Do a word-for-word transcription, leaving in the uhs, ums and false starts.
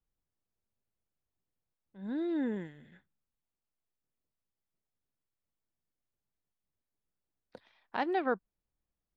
Mm. I've never